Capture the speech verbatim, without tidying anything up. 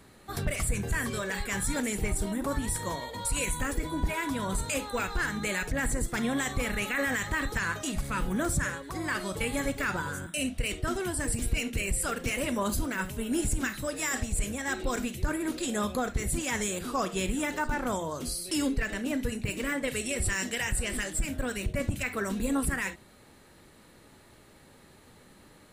Presentando las canciones de su nuevo disco. Si estás de cumpleaños, Ecuapan de la Plaza Española te regala la tarta y fabulosa la botella de cava. Entre todos los asistentes sortearemos una finísima joya diseñada por Victorio Luquino, cortesía de Joyería Caparrós, y un tratamiento integral de belleza gracias al Centro de Estética Colombiano Zaragoza.